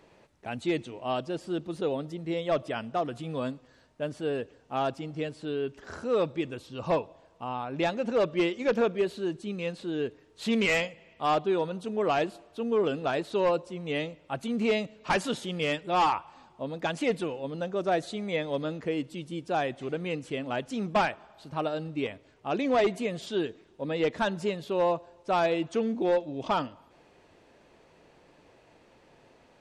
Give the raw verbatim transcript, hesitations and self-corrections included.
感谢主啊！这是不是我们今天要讲到的经文？但是啊，今天是特别的时候啊，两个特别，一个特别是今年是新年啊，对我们中国来中国人来说，今年啊，今天还是新年，是吧？我们感谢主，我们能够在新年，我们可以聚集在主的面前来敬拜，是他的恩典啊。另外一件事，我们也看见说，在中国武汉。